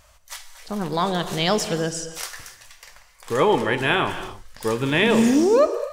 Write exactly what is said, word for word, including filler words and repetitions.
Don't have long enough nails for this. Grow them right now. Grow the nails.